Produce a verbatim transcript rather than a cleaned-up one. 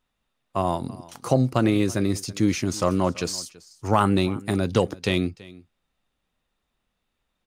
um, companies and institutions are not just running and adopting